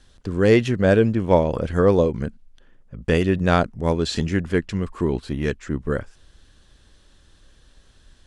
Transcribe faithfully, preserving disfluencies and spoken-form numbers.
The rage of Madame Duval at her elopement abated not while this injured victim of cruelty yet drew breath.